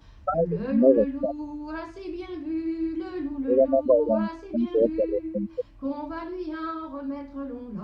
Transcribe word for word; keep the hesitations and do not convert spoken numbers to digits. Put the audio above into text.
Le loup, le loup a si bien vu, le loup, le loup a si bien vu, qu'on va lui en remettre long.